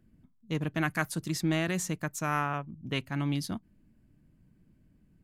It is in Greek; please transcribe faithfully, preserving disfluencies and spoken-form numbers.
Έπρεπε να κάτσω τρεις μέρες, έκατσα δέκα νομίζω.